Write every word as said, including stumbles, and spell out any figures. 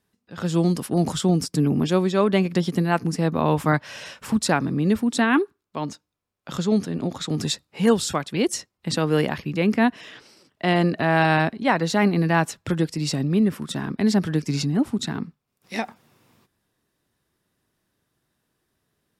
gezond of ongezond te noemen. Sowieso denk ik dat je het inderdaad moet hebben over voedzaam en minder voedzaam. Want gezond en ongezond is heel zwart-wit. En zo wil je eigenlijk niet denken. En uh, ja, er zijn inderdaad producten die zijn minder voedzaam. En er zijn producten die zijn heel voedzaam. Ja.